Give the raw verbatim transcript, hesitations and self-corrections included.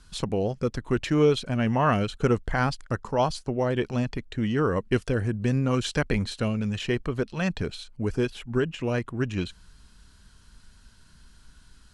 possible that the Quichuas and Aymaras could have passed across the wide Atlantic to Europe if there had been no stepping stone in the shape of Atlantis with its bridge-like ridges.